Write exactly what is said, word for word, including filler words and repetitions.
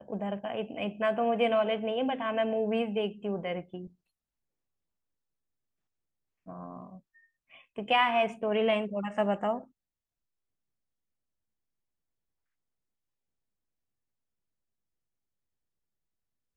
उधर का इतना इतना तो मुझे नॉलेज नहीं है, बट हाँ मैं मूवीज देखती हूँ उधर की। हाँ। तो क्या है स्टोरी लाइन, थोड़ा सा बताओ।